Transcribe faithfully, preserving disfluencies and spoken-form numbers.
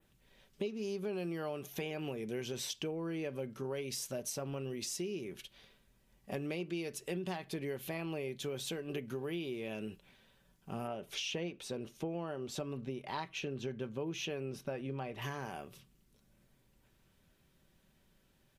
Maybe even in your own family, there's a story of a grace that someone received. And maybe it's impacted your family to a certain degree and uh, shapes and forms some of the actions or devotions that you might have.